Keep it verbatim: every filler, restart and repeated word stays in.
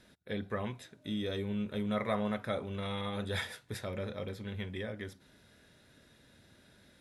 el prompt y hay un, hay una rama, una, ca- una ya, pues ahora, ahora es una ingeniería que es